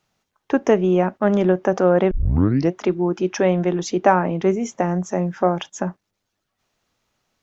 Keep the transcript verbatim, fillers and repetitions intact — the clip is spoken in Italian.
Tuttavia, ogni lottatore vede i suoi attributi, cioè in velocità, in resistenza e in forza.